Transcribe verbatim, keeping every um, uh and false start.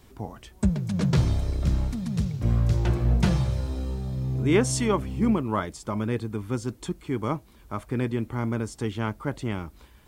port. The issue of human rights dominated the visit to Cuba of Canadian Prime Minister Jacques Chrétien.